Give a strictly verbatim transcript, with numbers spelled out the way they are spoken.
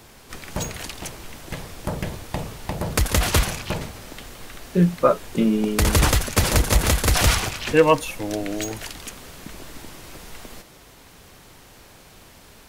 힐빠이 힐맞추